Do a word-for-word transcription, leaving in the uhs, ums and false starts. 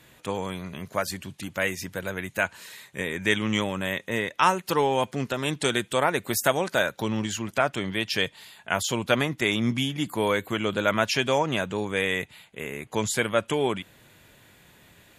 In, in quasi tutti i paesi, per la verità, eh, dell'Unione. Eh, altro appuntamento elettorale, questa volta con un risultato invece assolutamente in bilico, è quello della Macedonia, dove eh, conservatori